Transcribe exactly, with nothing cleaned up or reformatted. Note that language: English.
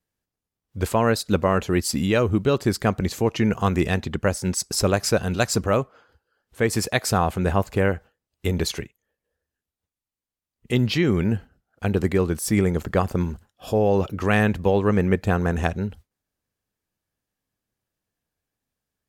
The Forest Laboratories C E O, who built his company's fortune on the antidepressants Celexa and Lexapro, faces exile from the healthcare industry. In June, under the gilded ceiling of the Gotham Hall Grand Ballroom in Midtown Manhattan,